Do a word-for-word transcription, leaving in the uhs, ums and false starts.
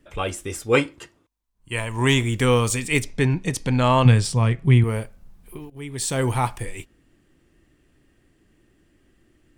place this week. Yeah, it really does. It, it's been it's bananas. Like we were, we were so happy.